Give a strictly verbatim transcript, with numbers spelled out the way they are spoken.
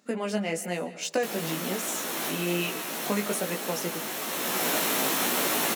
koji možda ne znaju što je to Genius i koliko sad već posjeti.